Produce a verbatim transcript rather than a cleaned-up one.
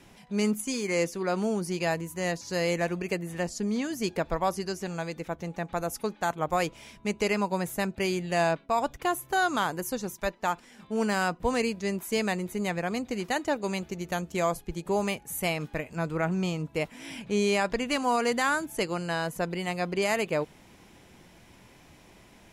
mensile sulla musica di Slash e la rubrica di Slash Music. A proposito, se non avete fatto in tempo ad ascoltarla, poi metteremo come sempre il podcast, ma adesso ci aspetta un pomeriggio insieme all'insegna veramente di tanti argomenti, di tanti ospiti, come sempre naturalmente. E apriremo le danze con Sabrina Gabriele, che è